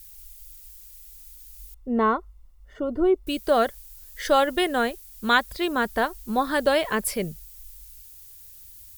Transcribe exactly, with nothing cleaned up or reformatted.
না, শুধুই পিতর, সর্বে নয়, মাতৃমাতা মহাদয় আছেন।